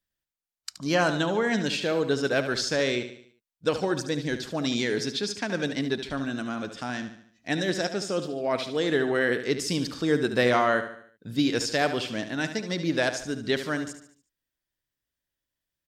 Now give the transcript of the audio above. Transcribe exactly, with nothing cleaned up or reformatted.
Yeah, nowhere in the show does it ever say the Horde's been here twenty years. It's just kind of an indeterminate amount of time. And there's episodes we'll watch later where it seems clear that they are the establishment. And I think maybe that's the difference.